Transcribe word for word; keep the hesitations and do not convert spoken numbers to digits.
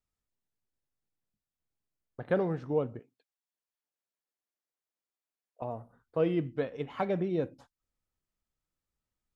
مكانه مش جوه البيت. اه طيب الحاجة ديت